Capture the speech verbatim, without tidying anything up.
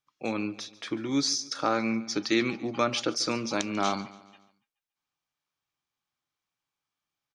und Toulouse tragen zudem U-Bahn-Stationen seinen Namen.